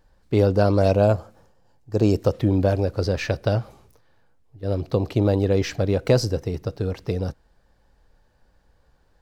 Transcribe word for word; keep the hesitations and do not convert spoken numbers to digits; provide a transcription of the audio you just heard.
Példám erre Greta Thunbergnek az esete. Ugye nem tudom ki mennyire ismeri a kezdetét a történet.